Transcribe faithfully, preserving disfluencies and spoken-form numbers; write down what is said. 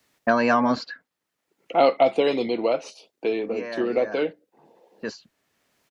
Ellie almost. Out, out there in the Midwest? They like yeah, toured yeah. out there? Just